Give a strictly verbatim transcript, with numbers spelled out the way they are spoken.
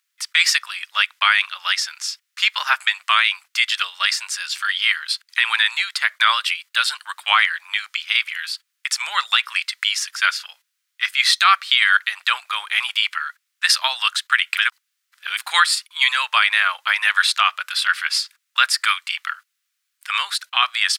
It's basically like buying a license. People have been buying digital licenses for years, and when a new technology doesn't require new behaviors, it's more likely to be successful. If you stop here and don't go any deeper, this all looks pretty good. Of course, you know by now I never stop at the surface. Let's go deeper. The most obvious